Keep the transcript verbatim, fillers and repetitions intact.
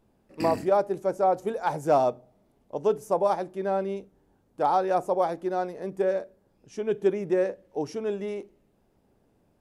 مافيات الفساد في الأحزاب ضد صباح الكناني. تعال يا صباح الكناني، أنت شنو تريده وشنو اللي